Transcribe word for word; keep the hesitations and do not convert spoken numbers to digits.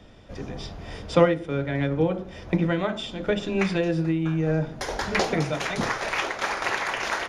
This. Sorry for going overboard. Thank you very much. No questions. There's the uh, second stuff. Thanks.